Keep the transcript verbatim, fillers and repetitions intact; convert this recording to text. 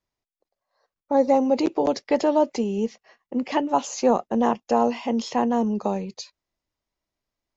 Roeddem wedi bod gydol y dydd yn canfasio yn ardal Henllanamgoed.